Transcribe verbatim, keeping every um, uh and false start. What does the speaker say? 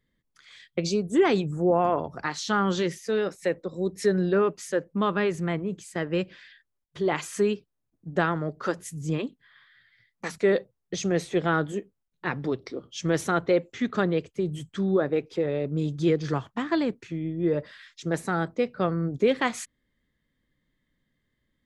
Fait que j'ai dû à y voir, à changer ça, cette routine-là, puis cette mauvaise manie qui s'avait placée dans mon quotidien, parce que je me suis rendue à bout, là. Je me sentais plus connectée du tout avec euh, mes guides, je leur parlais plus, euh, je me sentais comme déracinée.